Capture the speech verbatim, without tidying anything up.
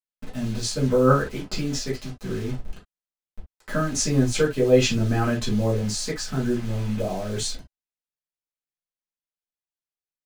in December eighteen sixty-three, currency in circulation amounted to more than six hundred million dollars.